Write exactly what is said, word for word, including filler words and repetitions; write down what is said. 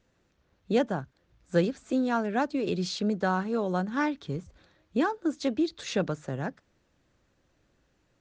Ya da zayıf sinyal radyo erişimi dahi olan herkes yalnızca bir tuşa basarak